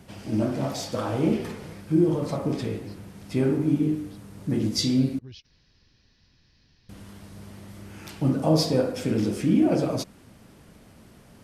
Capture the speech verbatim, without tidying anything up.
Und dann gab es drei höhere Fakultäten. Theologie, Medizin. Und aus der Philosophie, also aus